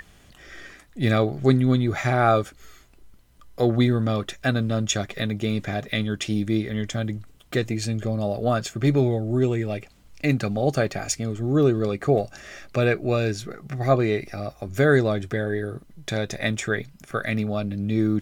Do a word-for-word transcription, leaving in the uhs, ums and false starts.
You know, when you, when you have a Wii remote and a nunchuck and a gamepad and your T V and you're trying to get these things going all at once, for people who are really like into multitasking, it was really, really cool. But it was probably a, a very large barrier to, to entry for anyone new